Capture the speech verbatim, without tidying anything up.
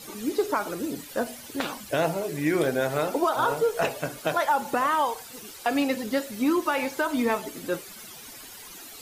You just talking to me. That's, you know. Uh-huh, you and uh-huh. Well, I'm uh-huh. just, like, about, I mean, is it just you by yourself? You have the, the